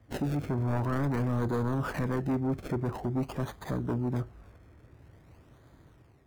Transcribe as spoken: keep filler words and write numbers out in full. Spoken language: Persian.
چیزی که واقعا ارائه دادم خردی بود که به خوبی کسب کرده بودم.